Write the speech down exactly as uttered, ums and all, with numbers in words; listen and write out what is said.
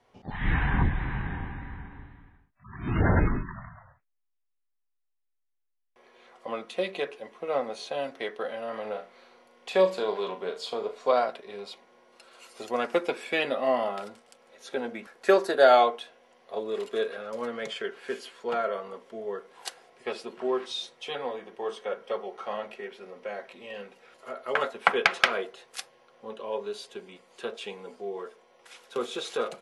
I'm going to take it and put it on the sandpaper, and I'm going to tilt it a little bit so the flat is, because when I put the fin on, it's going to be tilted out a little bit, and I want to make sure it fits flat on the board, because the board's, generally the board's got double concaves in the back end. I, I want it to fit tight. I want all this to be touching the board. So it's just a,